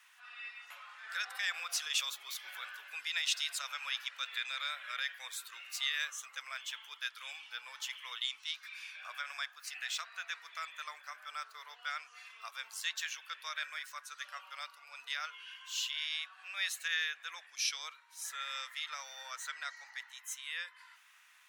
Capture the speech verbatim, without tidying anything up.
Cred că emoțiile și-au spus cuvântul. Cum bine știți, avem o echipă tânără în reconstrucție, suntem la început de drum, de nou ciclu olimpic, avem numai puțin de șapte debutante la un campionat european, avem zece jucătoare noi față de campionatul mondial și nu este deloc ușor să vii la o asemenea competiție